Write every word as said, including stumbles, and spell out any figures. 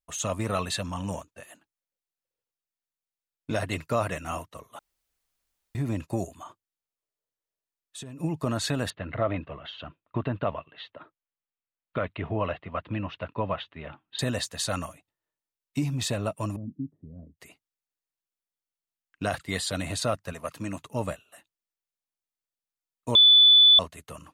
saa virallisemman luonteen. Lähdin kahden autolla. Hyvin kuuma. Söin ulkona Celesten ravintolassa, kuten tavallista. Kaikki huolehtivat minusta kovasti ja Celeste sanoi, ihmisellä on vain yksi äiti. Lähtiessäni he saattelivat minut ovelle. Olin altiton,